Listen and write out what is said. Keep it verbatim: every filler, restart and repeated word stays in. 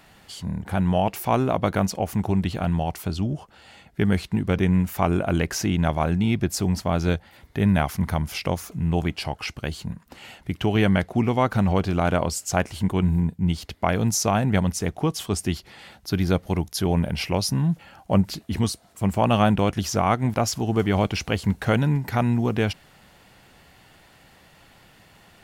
Kein Mordfall, aber ganz offenkundig ein Mordversuch. Wir möchten über den Fall Alexei Nawalny bzw. den Nervenkampfstoff Novichok sprechen. Viktoria Merkulova kann heute leider aus zeitlichen Gründen nicht bei uns sein. Wir haben uns sehr kurzfristig zu dieser Produktion entschlossen. Und ich muss von vornherein deutlich sagen, das, worüber wir heute sprechen können, kann nur der